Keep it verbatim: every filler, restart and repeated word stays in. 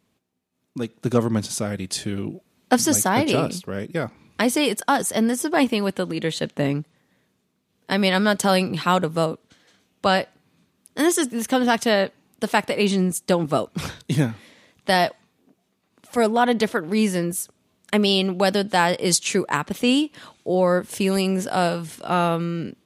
like the government society to of society, like, adjust, right? Yeah, I say it's us, and this is my thing with the leadership thing. I mean, I'm not telling how to vote, but and this is this comes back to the fact that Asians don't vote. Yeah, that for a lot of different reasons. I mean, whether that is true apathy or feelings of um,